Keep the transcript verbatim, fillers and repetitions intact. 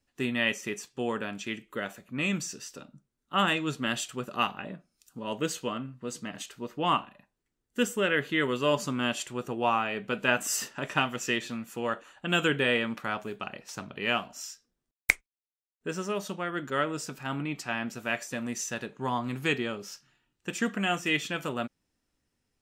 the United States Board on Geographic Names system, I was matched with I, while this one was matched with Y. This letter here was also matched with a Y, but that's a conversation for another day and probably by somebody else. This is also why, regardless of how many times I've accidentally said it wrong in videos, the true pronunciation of the lemon